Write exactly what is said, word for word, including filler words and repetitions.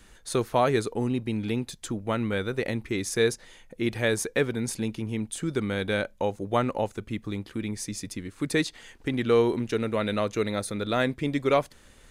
So far, he has only been linked to one murder. The N P A says it has evidence linking him to the murder of one of the people, including C C T V footage. Phindile Mjonodwane now joining us on the line. Phindi, good afternoon.